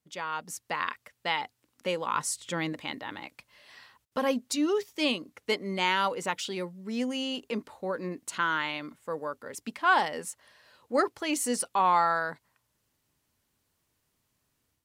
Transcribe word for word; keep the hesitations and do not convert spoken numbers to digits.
jobs back that they lost during the pandemic. But I do think that now is actually a really important time for workers because workplaces are